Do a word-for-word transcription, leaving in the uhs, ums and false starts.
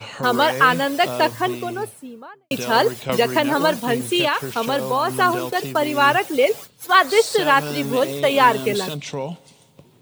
हमर आनंदक तखन कोनो सीमा नहीं छल जखन हमर भनसिया हमर बॉस आ हुनकर परिवारक लेल स्वादिष्ट रात्रि भोज तैयार केलक।